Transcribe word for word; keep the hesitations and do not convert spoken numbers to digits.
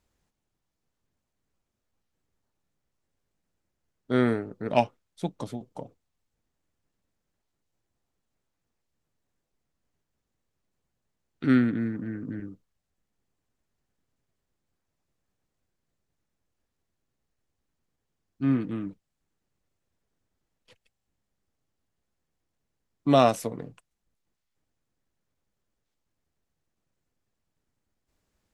うん。うん、あ、そっかそっか。うんうんうんうん。うんうん。まあ、そうね。